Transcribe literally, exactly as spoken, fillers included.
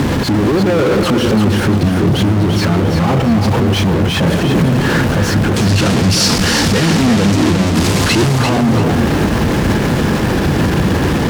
Sie wurde zuständig für die psychosoziale Beratung, das Coaching und Beschäftigung. Das heißt, Sie dürfen sich an uns wenden, wenn Sie eben Themen haben.